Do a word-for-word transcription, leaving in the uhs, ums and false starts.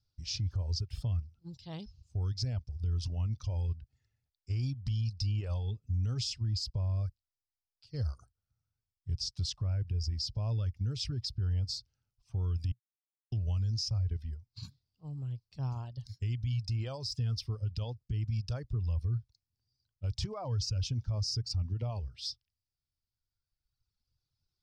She calls it fun. Okay. For example, there's one called A B D L Nursery Spa Care. It's described as a spa-like nursery experience for the one inside of you. Oh, my God. A B D L stands for Adult Baby Diaper Lover. A two-hour session costs six hundred dollars.